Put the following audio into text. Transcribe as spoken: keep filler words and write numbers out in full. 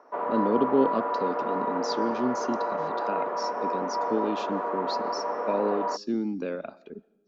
A notable uptick in insurgency attacks against coalition forces followed soon thereafter.